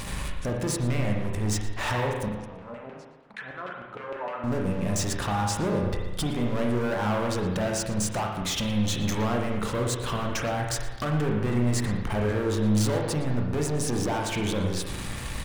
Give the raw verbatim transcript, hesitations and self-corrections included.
that this man with his health and cannot go on living as his class lived, keeping regular hours at desk and stock exchange, driving close contracts, underbidding his competitors, and exulting in the business disasters of his